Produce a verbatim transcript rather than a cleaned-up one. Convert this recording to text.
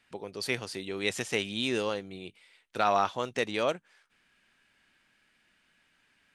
con tus hijos. Si yo hubiese seguido en mi trabajo anterior,